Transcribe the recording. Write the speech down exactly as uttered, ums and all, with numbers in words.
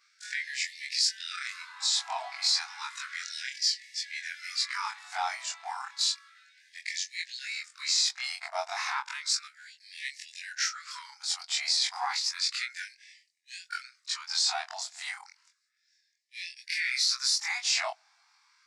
Figures you make is light. Smoke, he said, let there be light. To me, that means God values words. Because we believe we speak about the happenings in the world, mindful that our true home is with Jesus Christ and his kingdom. Welcome to a disciple's view. Well, okay, so the stage show.